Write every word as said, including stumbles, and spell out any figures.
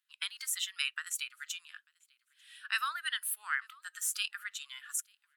any decision made by the state of Virginia. I've only been informed that the state of Virginia has